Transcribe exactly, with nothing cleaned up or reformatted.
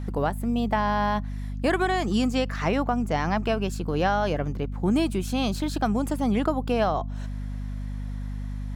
고맙습니다. 여러분은 이은지의 가요광장 함께하고 계시고요. 여러분들이 보내주신 실시간 문자사연 읽어볼게요.